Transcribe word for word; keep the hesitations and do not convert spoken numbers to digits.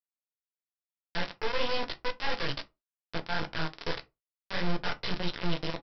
A brilliant present, the band answered, turning back to his radio.